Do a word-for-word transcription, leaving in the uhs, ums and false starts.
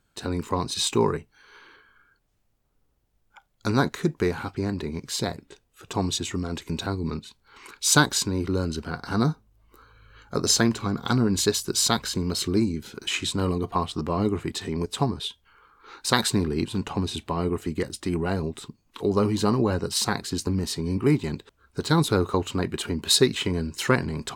telling France's story. And that could be a happy ending, except for Thomas's romantic entanglements. Saxony learns about Anna. At the same time, Anna insists that Saxony must leave, as she's no longer part of the biography team with Thomas. Saxony leaves and Thomas's biography gets derailed, although he's unaware that Sax is the missing ingredient. The townsfolk alternate between beseeching and threatening